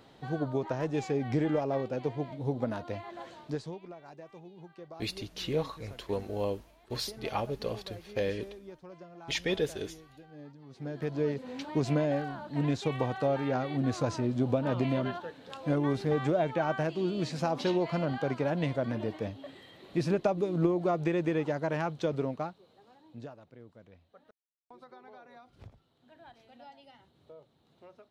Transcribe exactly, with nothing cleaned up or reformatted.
Hook होता है, जैसे ग्रिल वाला होता है तो हुक हुक बनाते हैं, जैसे हुक लगा दिया तो हुक के बाद durch die Kirchenturmuhr wussten die Arbeiter auf dem Feld, wie spät es ist. उसमें फिर जो उसमें उन्नीस सौ बहत्तर या उन्नीस सौ अस्सी जो वन अधिनियम उसे जो एक्ट आता है तो उस हिसाब से वो खनन प्रक्रिया नहीं करने देते हैं, इसलिए तब लोग अब धीरे धीरे क्या कर रहे हैं, अब चादरों का ज़्यादा प्रयोग कर रहे हैं। कौन सा गाना गा रहे हैं आप?